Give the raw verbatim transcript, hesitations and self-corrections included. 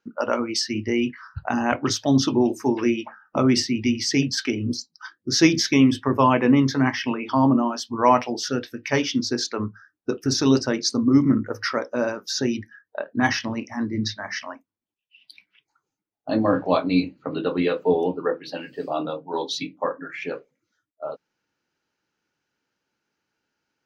at O E C D, uh, responsible for the O E C D seed schemes. The seed schemes provide an internationally harmonised varietal certification system that facilitates the movement of tra- uh, seed uh, nationally and internationally. I'm Mark Watney from the W F O, the representative on the World Seed Partnership.